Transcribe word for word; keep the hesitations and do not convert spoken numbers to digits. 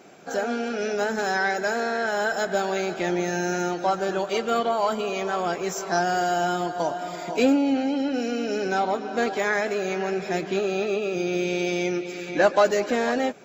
تمها على أبويك من قبل إبراهيم وإسحاق إن ربك عليم حكيم. لقد كان